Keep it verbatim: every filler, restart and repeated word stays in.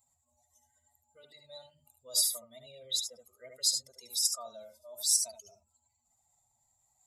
Ruddiman was for many years the representative scholar of Scotland.